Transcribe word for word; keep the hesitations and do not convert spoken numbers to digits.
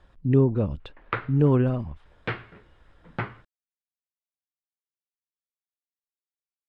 no God, no love.